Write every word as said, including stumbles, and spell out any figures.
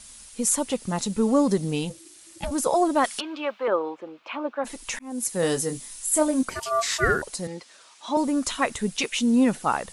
His subject matter bewildered me. It was all about India bills and telegraphic transfers and selling cricket short and holding tight to Egyptian Unified.